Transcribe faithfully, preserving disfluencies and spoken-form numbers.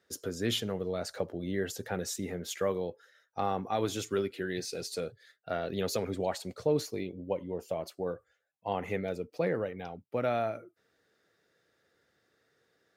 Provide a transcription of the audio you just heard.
his position over the last couple of years to kind of see him struggle. Um, I was just really curious as to, uh, you know, someone who's watched him closely, what your thoughts were on him as a player right now. But uh,